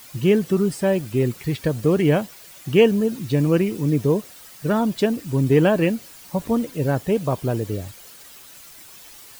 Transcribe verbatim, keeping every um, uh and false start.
ᱜᱮᱞᱛᱩᱨᱩᱭᱥᱟᱭ ᱜᱮᱞ ᱠᱷᱨᱤᱥᱴᱟᱵᱫᱚ ᱨᱮᱭᱟᱜ ᱜᱮᱞᱢᱤᱫ ᱡᱟᱱᱩᱣᱟᱨᱤ ᱩᱱᱤ ᱫᱚ ᱨᱟᱢᱪᱟᱸᱫᱽ ᱵᱩᱱᱫᱮᱞᱟ ᱨᱮᱱ ᱦᱚᱯᱚᱱ ᱮᱨᱟᱛᱮ ᱵᱟᱯᱞᱟ ᱞᱮᱫᱮᱭᱟ ᱾